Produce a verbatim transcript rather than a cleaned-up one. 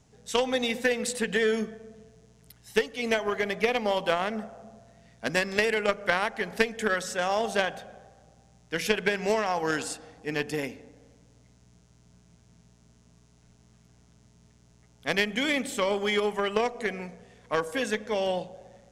So many things to do, thinking that we're going to get them all done, and then later look back and think to ourselves that there should have been more hours in a day. And in doing so, we overlook in our physical